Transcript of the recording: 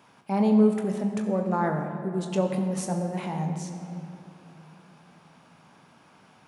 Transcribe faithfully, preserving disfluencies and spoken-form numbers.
Annie moved with him toward Lyra, who was joking with some of the hands.